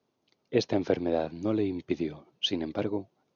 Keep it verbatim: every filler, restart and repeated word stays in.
Esta enfermedad no le impidió, sin embargo